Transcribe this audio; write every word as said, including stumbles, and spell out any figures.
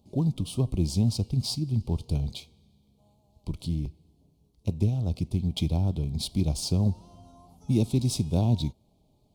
quanto sua presença tem sido importante, porque é dela que tenho tirado a inspiração e a felicidade